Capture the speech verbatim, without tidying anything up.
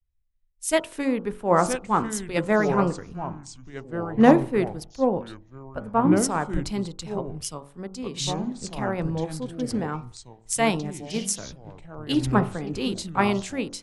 Set food before us at once, we are very hungry. No food was brought, but the Barmecide pretended to help himself from a dish and carry a morsel to his mouth, saying as he did so, "Eat, my friend, eat, I entreat.